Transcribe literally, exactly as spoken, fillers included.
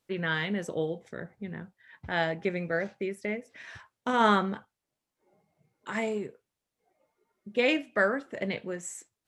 fifty-nine is old for, you know, uh, giving birth these days. Um, I gave birth and it was